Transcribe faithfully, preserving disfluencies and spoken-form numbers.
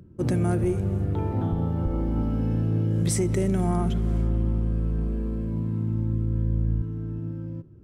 de ma vie. Puis c'était noir.